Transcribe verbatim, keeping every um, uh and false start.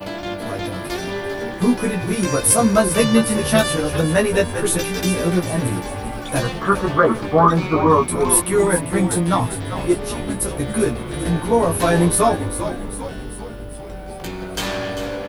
Who could it be but some malignant enchantment of the many that persecute me out of envy? That accursed race born into the world to obscure and bring to naught the achievements of the good and glorify and exalt.